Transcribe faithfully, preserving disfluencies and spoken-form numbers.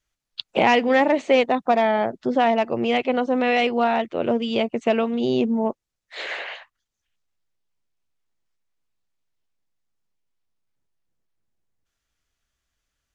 eh, algunas recetas para, tú sabes, la comida que no se me vea igual todos los días, que sea lo mismo.